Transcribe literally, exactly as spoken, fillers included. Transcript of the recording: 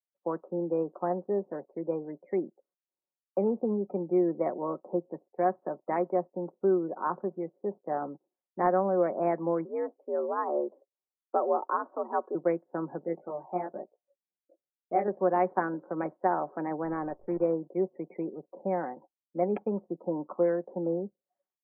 fourteen-day cleanses or three-day retreats. Anything you can do that will take the stress of digesting food off of your system not only will add more years to your life, but will also help you break some habitual habits. That is what I found for myself when I went on a three-day juice retreat with Karen. Many things became clearer to me.